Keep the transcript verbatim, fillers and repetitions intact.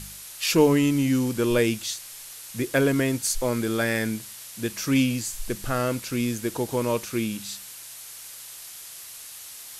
showing you the lakes, the elements on the land, the trees, the palm trees, the coconut trees.